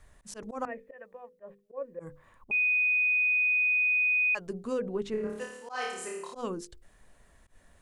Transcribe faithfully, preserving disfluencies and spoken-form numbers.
said, what I said above doth wonder. The good which is this light is enclosed.